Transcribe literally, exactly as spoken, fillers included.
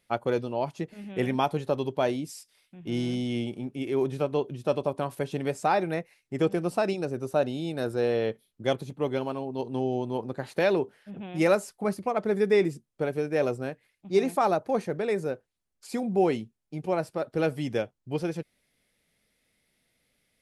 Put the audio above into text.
a Coreia do Norte. Ele Uhum. mata o ditador do país. Uhum. E, e- e o ditador, o ditador tava tendo uma festa de aniversário, né? Então tem Uhum. dançarinas, é dançarinas, é garotas de programa no, no, no, no- no castelo. E Uhum. elas começam a implorar pela vida deles, pela vida delas, né? E ele Uhum. fala, poxa, beleza, se um boi implorasse pa- pela vida, você deixa